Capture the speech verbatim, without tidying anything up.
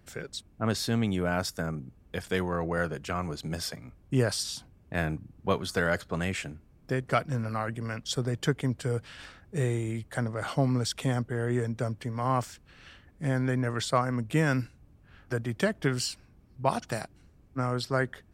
fits. I'm assuming you asked them if they were aware that John was missing. Yes. And what was their explanation? They'd gotten in an argument, so they took him to a kind of a homeless camp area and dumped him off, and they never saw him again. The detectives bought that. And I was like,